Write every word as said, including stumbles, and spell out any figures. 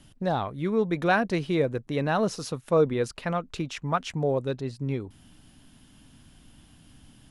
Now, you will be glad to hear that the analysis of phobias cannot teach much more that is new.